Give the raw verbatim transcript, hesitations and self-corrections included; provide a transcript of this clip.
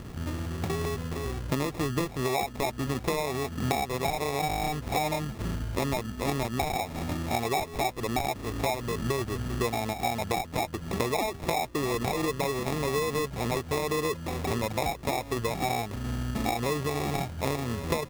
And this is, this is a laptop. You can tell by the ladder lines on them in the, in the mouse. On the right top of the mouse is quite a bit bigger than on the, on the back top. The right top is native, they were in the river and they flooded it, and the back top is the on. Now those are in a, in